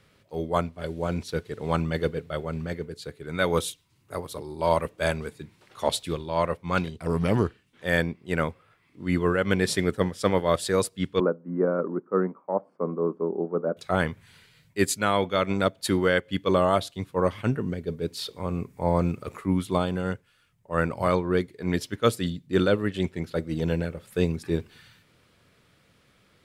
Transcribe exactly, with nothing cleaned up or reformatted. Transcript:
a one by one circuit, a one megabit by one megabit circuit, and that was that was a lot of bandwidth. It cost you a lot of money. I remember. And you know, we were reminiscing with some of our salespeople at the uh, recurring costs on those over that time. It's now gotten up to where people are asking for one hundred megabits on, on a cruise liner or an oil rig. And it's because they, they're leveraging things like the Internet of Things. They're,